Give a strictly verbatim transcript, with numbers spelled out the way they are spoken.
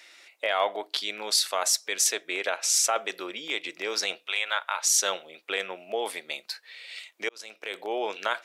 É algo que nos faz perceber a sabedoria de Deus em plena ação, em pleno movimento. Deus empregou na